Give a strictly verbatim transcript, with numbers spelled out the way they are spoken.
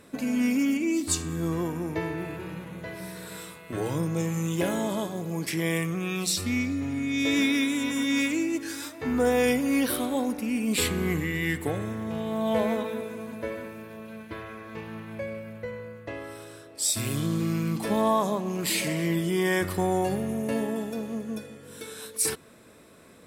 地久，我们要珍惜美好的时光，星光是夜空。